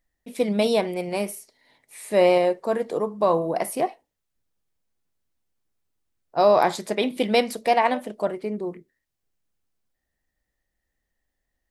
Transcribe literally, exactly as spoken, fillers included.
في المية من الناس في قارة أوروبا وآسيا. اه، عشان سبعين في المية من سكان العالم في القارتين دول.